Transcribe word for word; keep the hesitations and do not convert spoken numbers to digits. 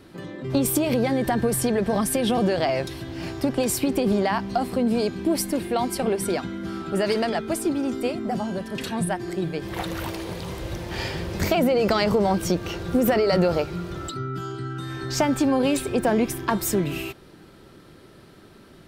Ici, rien n'est impossible pour un séjour de rêve. Toutes les suites et villas offrent une vue époustouflante sur l'océan. Vous avez même la possibilité d'avoir votre transat privé. Très élégant et romantique, vous allez l'adorer. Shanty Maurice est un luxe absolu.